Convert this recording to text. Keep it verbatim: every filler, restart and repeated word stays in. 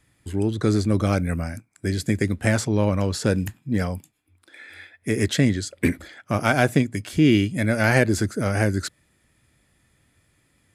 rules because there's no God in their mind. They just think they can pass a law and all of a sudden, you know, it, it changes. uh, I, I think the key, and I had this, uh, I had this